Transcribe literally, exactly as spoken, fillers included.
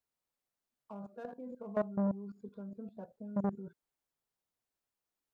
"Ostatnie słowa wymówił syczącym szeptem Zezuś."